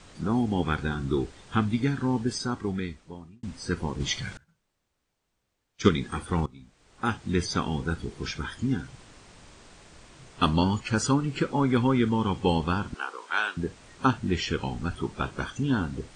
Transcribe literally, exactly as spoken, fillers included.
نام آوردند و همدیگر را به صبر و مهربانی سفارش کردند. چون این افرادی اهل سعادت و خوشبختی اند. اما کسانی که آیه های ما را باور ندارند اهل شقامت و بدبختی اند